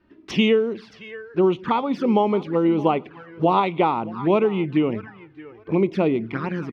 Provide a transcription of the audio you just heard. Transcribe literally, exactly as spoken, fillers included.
tears. There was probably some moments where he was like, why, God? What are you doing? Let me tell you, God has a